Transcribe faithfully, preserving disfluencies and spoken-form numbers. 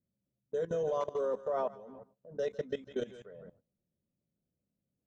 They're no longer a problem, and they can be good friends.